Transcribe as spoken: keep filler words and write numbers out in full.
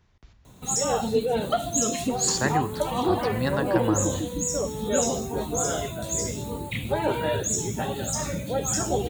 Салют, отмена команды.